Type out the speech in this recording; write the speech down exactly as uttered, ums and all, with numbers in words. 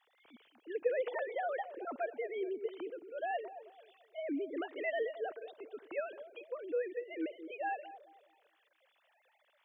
Lo que vais a ver ahora es una parte de mi tesis doctoral en mi tema general de la prostitución y cuando empecé a investigar